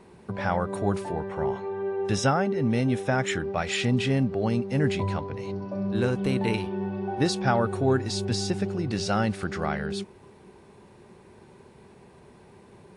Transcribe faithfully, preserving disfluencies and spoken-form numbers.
Power cord four prong. Designed and manufactured by Shenzhen Boying Energy Company. L T D. This power cord is specifically designed for dryers